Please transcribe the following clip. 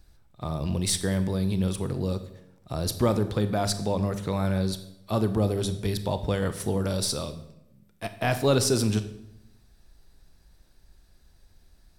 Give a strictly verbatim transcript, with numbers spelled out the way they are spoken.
Um, when he's scrambling, he knows where to look. Uh, his brother played basketball at North Carolina. His other brother is a baseball player at Florida. So a- athleticism just